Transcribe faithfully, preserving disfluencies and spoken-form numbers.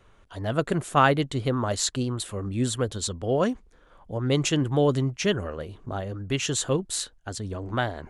I never confided to him my schemes for amusement as a boy, or mentioned more than generally my ambitious hopes as a young man.